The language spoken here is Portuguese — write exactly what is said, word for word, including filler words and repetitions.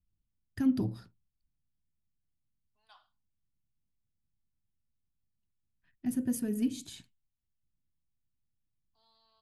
Cantor. Não. Essa pessoa existe?